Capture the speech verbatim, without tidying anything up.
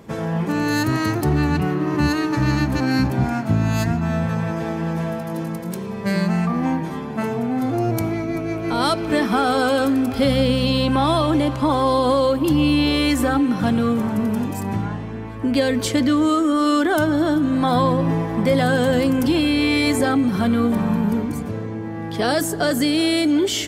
ابرهم پیمان پاییزم هنوز، گرچه دورم و دلانگیزم هنوز. کس از این